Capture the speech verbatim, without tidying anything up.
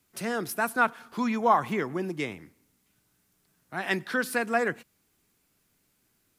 attempts. That's not who you are. Here, win the game. Right? And Chris said later,